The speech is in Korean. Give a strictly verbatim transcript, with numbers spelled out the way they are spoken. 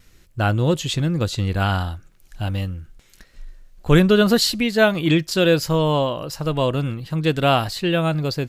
나누어 주시는 것이니라. 아멘. 고린도전서 십이 장 일 절에서 사도 바울은 형제들아 신령한 것에